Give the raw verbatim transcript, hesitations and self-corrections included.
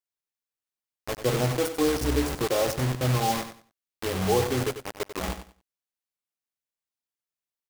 Las gargantas pueden ser exploradas en canoa y en botes de fondo plano.